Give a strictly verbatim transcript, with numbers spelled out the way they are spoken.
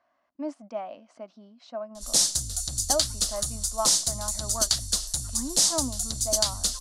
"Miss Day," said he, showing the book, "Elsie says these blocks are not her work. Can you tell me whose they are?"